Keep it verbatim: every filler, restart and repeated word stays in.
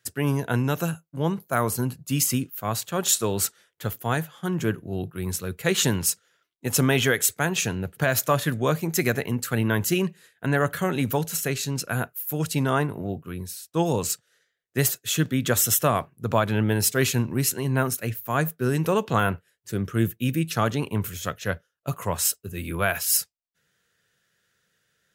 is bringing another one thousand D C fast charge stalls to five hundred Walgreens locations. It's a major expansion. The pair started working together in twenty nineteen, and there are currently Volta stations at forty-nine Walgreens stores. This should be just the start. The Biden administration recently announced a five billion dollars plan to improve E V charging infrastructure across the U S.